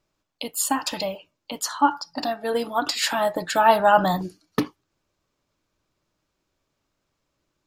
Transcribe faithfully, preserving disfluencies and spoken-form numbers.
It's Saturday, it's hot, and I really want to try the dry ramen.